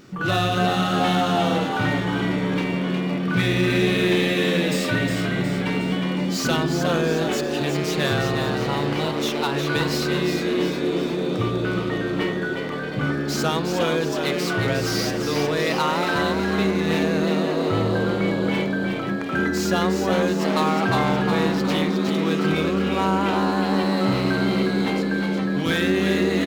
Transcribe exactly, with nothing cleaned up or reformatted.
Love you, miss you. Some words can tell how much I miss you. Some words express the way I feel. Some words are always used with moonlight. With